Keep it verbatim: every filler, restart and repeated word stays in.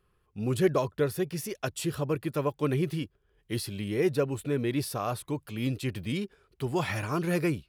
مجھے ڈاکٹر سے کسی اچھی خبر کی توقع نہیں تھی، اس لیے جب اس نے میری ساس کو کلین چٹ دی تو وہ حیران رہ گئی۔